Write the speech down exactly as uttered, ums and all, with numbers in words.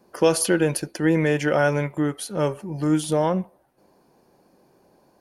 Clustered into three major island groups of Luzon.